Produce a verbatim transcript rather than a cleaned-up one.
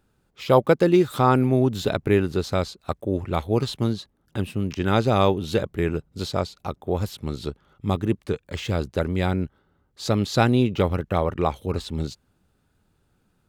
شوکت علی خان موٗد زٕ اپریل زٕساس اکۄہُ لاہورس منٛز، أمۍ سُنٛد جنازٕ آو زٕ اپریل زٕساس اکۄہُ ہَس منٛز مغرب تہٕ عشاءَس درمیان شمسانی جوہر ٹاور، لاہورس منٛز۔